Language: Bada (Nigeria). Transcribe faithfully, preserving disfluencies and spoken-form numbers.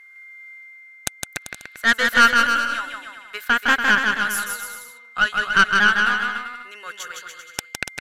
Sabe faminho, be fatata masu, oyo abdano ni mocho.